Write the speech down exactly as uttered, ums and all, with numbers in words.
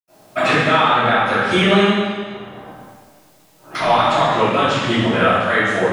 to God about their healing. Oh, I've talked to a bunch of people that I've prayed for